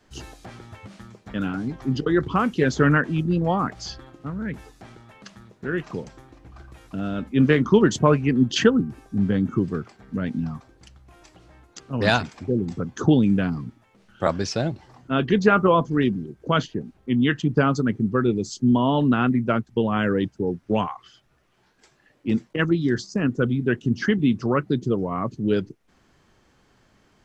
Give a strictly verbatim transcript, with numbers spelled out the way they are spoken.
and I enjoy your podcast or on our evening walks. All right. Very cool. Uh, in Vancouver, it's probably getting chilly in Vancouver right now. Oh, yeah. Chilly, but cooling down. Probably so. Uh, good job to all three of you. Question. In year two thousand, I converted a small non-deductible I R A to a Roth. In every year since, I've either contributed directly to the Roth with